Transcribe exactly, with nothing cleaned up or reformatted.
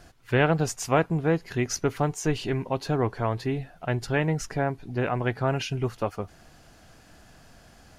Während des Zweiten Weltkriegs befand sich im Otero County ein Trainingscamp der amerikanischen Luftwaffe.